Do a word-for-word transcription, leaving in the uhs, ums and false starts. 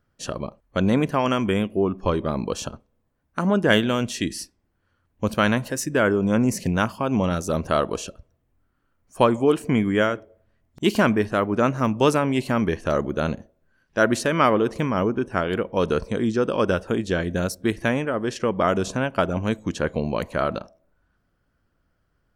شوم و نمیتوانم به این قول پایبند باشم. اما دلیل آن چیست؟ مطمئنا کسی در دنیا نیست که نخواهد منظم تر باشد. فایولف میگوید یکم بهتر بودن هم بازم یکم بهتر بودنه. در بیشتر مقالاتی که مربوط به تغییر عادات یا ایجاد عادت‌های جدید است، بهترین روش را برداشتن قدم‌های کوچک عنوان کردند.